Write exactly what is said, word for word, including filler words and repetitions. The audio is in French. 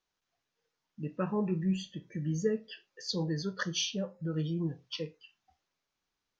Les parents d'August Kubizek sont des Autrichiens d'origine tchèque.